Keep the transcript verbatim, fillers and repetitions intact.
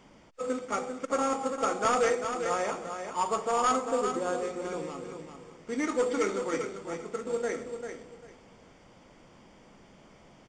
കഷ്ടപ്പെടാത്തല്ലാതെ അവസാനത്തെ വിദ്യാലയങ്ങളിൽ ഒന്നാണ്. പിന്നീട് കുറച്ച് കഴിഞ്ഞപ്പോഴേ നാൽപ്പത്തിരണ്ട് കൊല്ലായിരുന്നു.